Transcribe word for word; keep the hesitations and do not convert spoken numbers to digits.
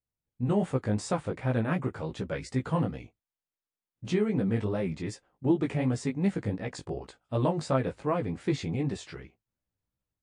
Norfolk and Suffolk had an agriculture-based economy. During the Middle Ages, wool became a significant export, alongside a thriving fishing industry.